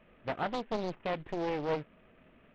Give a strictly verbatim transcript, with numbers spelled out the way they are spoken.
The other thing he said to her was,